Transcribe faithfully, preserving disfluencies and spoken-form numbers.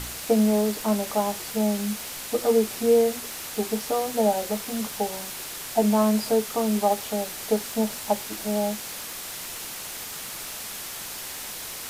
Fingers on a glass ring will always hear the whistle they are looking for. A non-circling vulture still sniffs at the air.